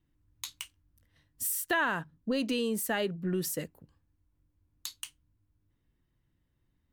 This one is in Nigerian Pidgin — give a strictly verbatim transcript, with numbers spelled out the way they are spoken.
Star wey dey inside blue circle.